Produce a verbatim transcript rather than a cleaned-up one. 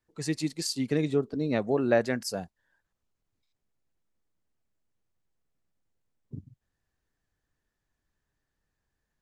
किसी चीज की सीखने की जरूरत नहीं है, वो लेजेंड्स हैं।